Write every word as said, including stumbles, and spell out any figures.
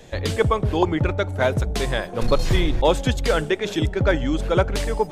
इनके पंख दो मीटर तक फैल सकते हैं। नंबर तीन, ऑस्ट्रिच के अंडे के छिलके का यूज कलाकृतियों को